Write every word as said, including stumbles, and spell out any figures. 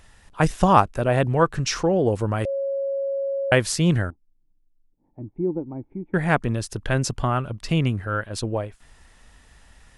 I thought that I had more control over my I've seen her, and feel that my future happiness depends upon obtaining her as a wife.